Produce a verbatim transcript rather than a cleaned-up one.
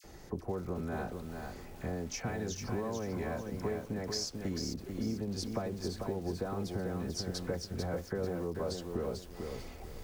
reported on that. And China's growing at breakneck speed. Even despite this global downturn, it's expected to have fairly robust growth.